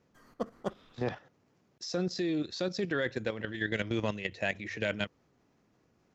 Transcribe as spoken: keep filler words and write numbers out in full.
Yeah. Sun Tzu, Sun Tzu directed that whenever you're going to move on the attack, you should add number